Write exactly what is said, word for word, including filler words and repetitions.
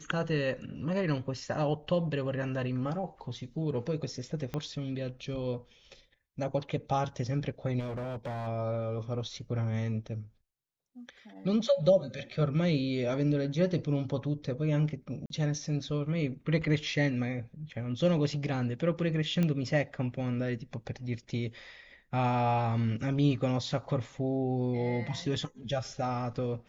Estate, magari non questa, a ottobre vorrei andare in Marocco sicuro, poi quest'estate forse un viaggio da qualche parte, sempre qua in Europa, lo farò sicuramente. Ok. Non so dove, perché ormai avendole girate pure un po' tutte, poi anche, cioè nel senso, ormai pure crescendo, ma- cioè non sono così grande, però pure crescendo mi secca un po' andare tipo per dirti a, a Mykonos, a Corfù, posti Eh, dove sono già stato.